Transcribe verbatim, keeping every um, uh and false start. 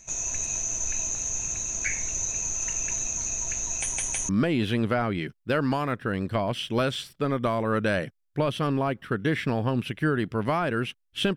Amazing value. Their monitoring costs less than a dollar a day. Plus, unlike traditional home security providers, Simply